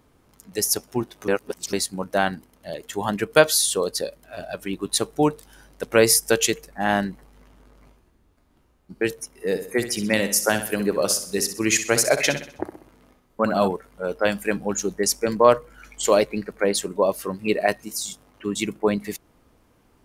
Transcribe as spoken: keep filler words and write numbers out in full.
the support plays more than uh, two hundred pips, so it's a, a very good support. The price touch it, and thirty minutes time frame give us this bullish price action. One hour uh, time frame also this pin bar. So I think the price will go up from here at least to zero point five